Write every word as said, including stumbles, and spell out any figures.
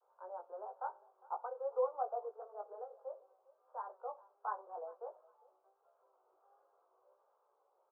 आणि आपल्याला आता आपण इथे दोन वाट्या घेतल्या म्हणजे आपल्याला इथे चार कप पाणी घालायचं.